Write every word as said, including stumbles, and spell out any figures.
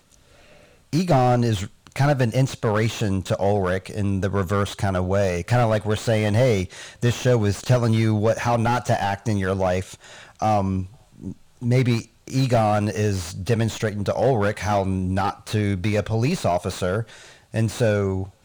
Egon is kind of an inspiration to Ulrich in the reverse kind of way. Kind of like we're saying, hey, this show is telling you what how not to act in your life. Um, maybe Egon is demonstrating to Ulrich how not to be a police officer. And so